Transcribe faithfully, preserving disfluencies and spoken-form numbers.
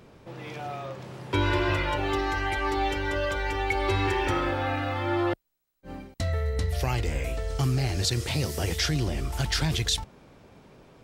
Friday, a man is impaled by a tree limb, a tragic